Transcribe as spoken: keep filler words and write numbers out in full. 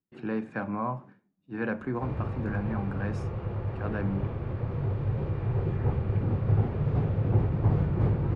Les Fermor vivaient la plus grande partie de l'année en Grèce, Kardamyl.